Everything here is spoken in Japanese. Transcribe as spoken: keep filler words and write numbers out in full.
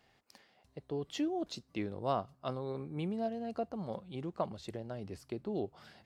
えっと、中央値っていうのはあの耳慣れない方もいるかもしれないですけど、